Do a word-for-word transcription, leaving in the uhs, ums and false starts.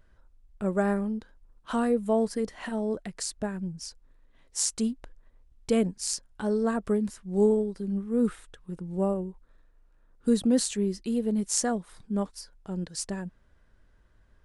Around, high-vaulted hell expands, steep, dense, a labyrinth walled and roofed with woe, whose mysteries even itself not understand.